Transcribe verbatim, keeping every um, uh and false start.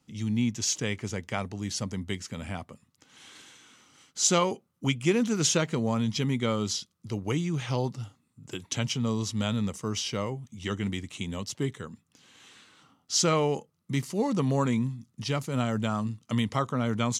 you need to stay because I got to believe something big's going to happen. So we get into the second one, and Jimmy goes, the way you held the attention of those men in the first show, you're going to be the keynote speaker. So before the morning, Jeff and I are down, I mean, Parker and I are down,